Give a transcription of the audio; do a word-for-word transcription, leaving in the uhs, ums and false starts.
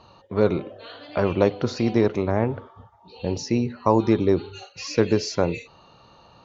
Well, I would like to see their land and see how they live, said his son.